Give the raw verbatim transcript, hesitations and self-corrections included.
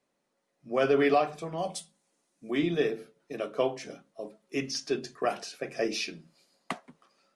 Whether we like it or not, we live in a culture of instant gratification.